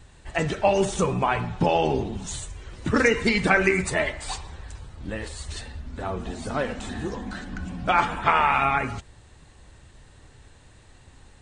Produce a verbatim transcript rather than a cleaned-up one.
And also my balls. Prithee delete it, lest thou desire to look. Aha!